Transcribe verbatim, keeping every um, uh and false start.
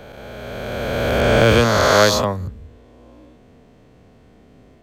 Song.